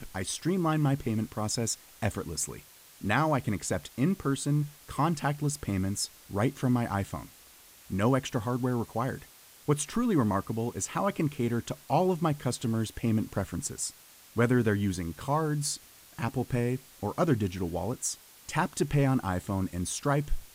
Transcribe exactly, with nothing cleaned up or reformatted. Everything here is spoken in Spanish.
I streamlined my payment process effortlessly. Now I can accept in-person, contactless payments right from my iPhone. No extra hardware required. What's truly remarkable is how I can cater to all of my customers' payment preferences. Whether they're using cards, Apple Pay, or other digital wallets, Tap to Pay on iPhone and Stripe